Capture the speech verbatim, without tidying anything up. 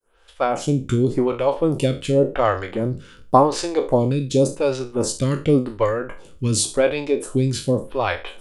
fashion too, he would often capture a ptarmigan, pouncing upon it just as the startled bird was spreading its wings for flight.